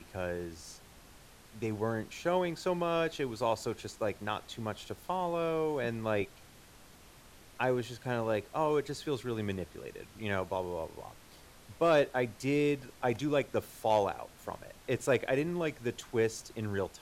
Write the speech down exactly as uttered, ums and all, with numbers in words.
because they weren't showing so much. It was also just like not too much to follow, and like I was just kind of like, oh, it just feels really manipulated, you know, blah blah blah blah. But I did I do like the fallout from it. It's like I didn't like the twist in real